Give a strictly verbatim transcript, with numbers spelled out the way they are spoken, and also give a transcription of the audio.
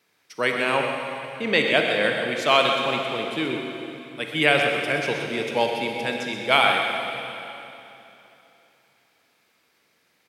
Right now, he may get there, and we saw it in twenty twenty-two. Like, he has the potential to be a twelve-team, ten-team guy.